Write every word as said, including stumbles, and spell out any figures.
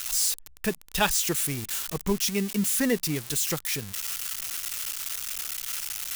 deaths, catastrophe, approaching an infinity of destruction.